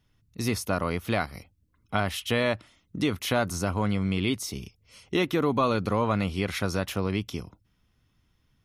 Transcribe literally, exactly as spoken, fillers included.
зі старої фляги. А ще дівчат з загонів міліції, які рубали дрова не гірше за чоловіків.